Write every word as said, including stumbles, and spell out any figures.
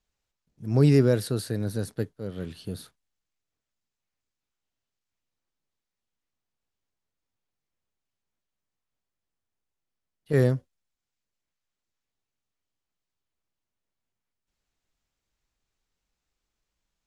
Muy diversos en ese aspecto religioso. Sí,